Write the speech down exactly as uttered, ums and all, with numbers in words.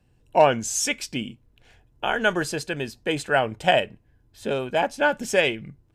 On sixty. Our number system is based around ten, so that's not the same.